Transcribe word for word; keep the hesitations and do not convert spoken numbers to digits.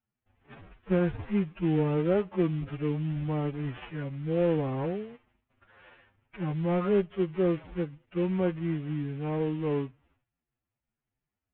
Està situada contra un marge molt alt que amaga tot el sector meridional del